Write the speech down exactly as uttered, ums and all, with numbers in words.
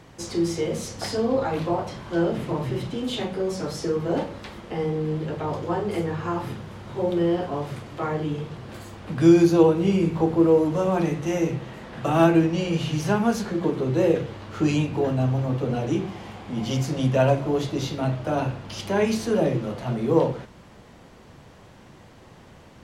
Stu says, so I bought her for fifteen shekels of silver and about one and a half homer of barley. 偶像に心を奪われてバールにひざまずくことで不貧困なものとなり、実に堕落をしてしまった北イスラエルの民を